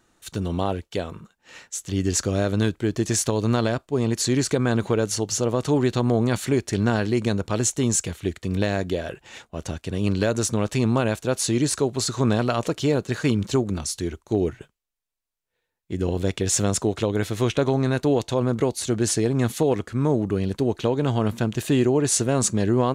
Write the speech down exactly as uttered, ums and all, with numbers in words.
luften och marken. Strider ska även utbrutit i staden Aleppo och enligt syriska människorättsobservatoriet har många flytt till närliggande palestinska flyktingläger. Och attackerna inleddes några timmar efter att syriska oppositionella attackerat regimtrogna styrkor. Idag väcker svenska åklagare för första gången ett åtal med brottsrubriceringen folkmord och enligt åklagarna har en femtiofyraårig svensk med Rwanda